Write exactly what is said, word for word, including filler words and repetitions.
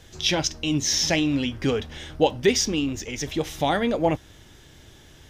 just insanely good. What this means is if you're firing at one of